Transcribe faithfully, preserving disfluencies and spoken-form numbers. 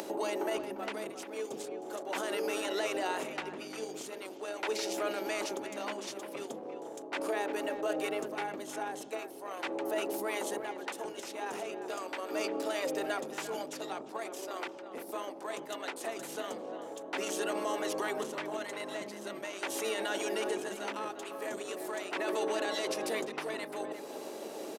Wasn't making my greatest music. Couple hundred million later, I hate to be you. Sending well wishes from the mansion with the ocean view. Crab in the bucket environments I escape from. Fake friends and opportunities, yeah, I hate them. I make plans, then I pursue them till I break some. If I don't break, I'ma take some. These are the moments great was supported and legends are made. Seeing all you niggas as an art, be very afraid. Never would I let you take the credit for